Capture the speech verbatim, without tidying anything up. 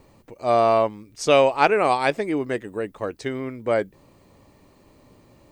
Um, so I don't know. I think it would make a great cartoon, but